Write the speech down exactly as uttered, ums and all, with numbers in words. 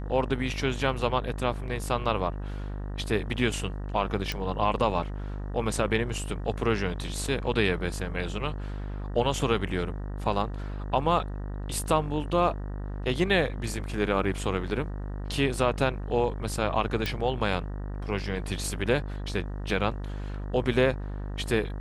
Orada bir iş çözeceğim zaman etrafımda insanlar var. İşte biliyorsun, arkadaşım olan Arda var. O mesela benim üstüm. O proje yöneticisi. O da Y B S mezunu. Ona sorabiliyorum falan. Ama İstanbul'da e yine bizimkileri arayıp sorabilirim. Ki zaten o mesela arkadaşım olmayan proje yöneticisi bile, işte Ceren, o bile işte